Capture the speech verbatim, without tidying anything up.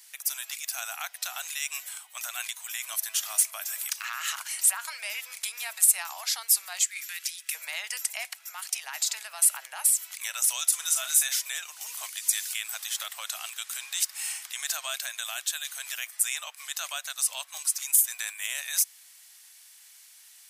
so eine digitale Akte anlegen und dann an die Kollegen auf den Straßen weitergeben. Aha, Sachen melden ging ja bisher auch schon, zum Beispiel über die Gemeldet-App. Macht die Leitstelle was anders? Ja, das soll zumindest alles sehr schnell und unkompliziert gehen, hat die Stadt heute angekündigt. Die Mitarbeiter in der Leitstelle können direkt sehen, ob ein Mitarbeiter des Ordnungsdienstes in der Nähe ist.